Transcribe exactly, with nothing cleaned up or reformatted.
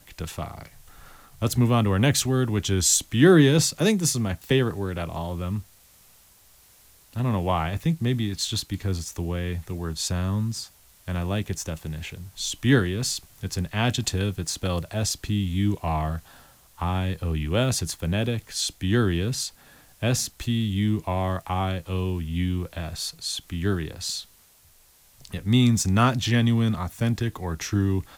Sanctify. Let's move on to our next word, which is spurious. I think this is my favorite word out of all of them. I don't know why. I think maybe it's just because it's the way the word sounds, and I like its definition. Spurious, it's an adjective. It's spelled S P U R I O U S. It's phonetic, spurious. S P U R I O U S, spurious. It means not genuine, authentic, or true,